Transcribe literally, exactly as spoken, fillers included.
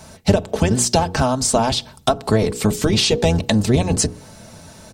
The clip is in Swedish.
Hit up quince.com slash upgrade for free shipping and three hundred sixty